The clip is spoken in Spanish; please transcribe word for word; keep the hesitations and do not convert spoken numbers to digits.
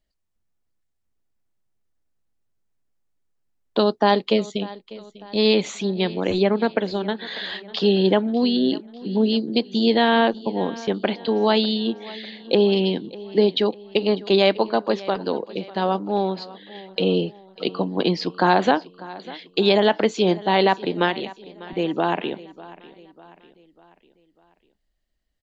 Total que sí. Eh, sí, mi amor, ella era una persona que era muy, muy metida, como siempre estuvo ahí. eh, de hecho, en aquella época, pues cuando estábamos eh, eh, como en su casa, ella era la presidenta de la primaria del barrio.